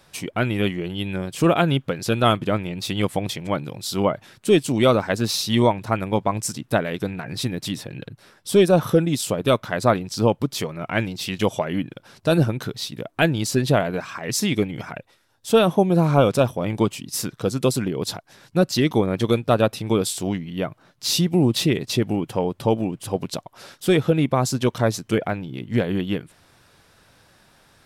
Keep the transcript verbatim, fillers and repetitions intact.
娶安妮的原因呢，除了安妮本身当然比较年轻又风情万种之外，最主要的还是希望她能够帮自己带来一个男性的继承人。所以在亨利甩掉凯撒琳之后不久呢，安妮其实就怀孕了，但是很可惜的，安妮生下来的还是一个女孩。虽然后面她还有再怀孕过几次，可是都是流产。那结果呢，就跟大家听过的俗语一样，妻不如妾，妾不如偷，偷不如偷不着。所以亨利八世就开始对安妮也越来越厌烦。